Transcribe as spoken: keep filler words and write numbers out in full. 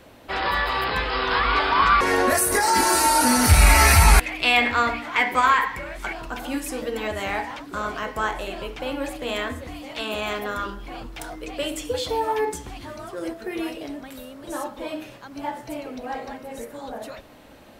And um, I bought a, a few souvenirs there. Um, I bought a Big Bang wristband and um, Big Bang t-shirt. It's really pretty and, you know, pink. You have to pick and white, my favorite color.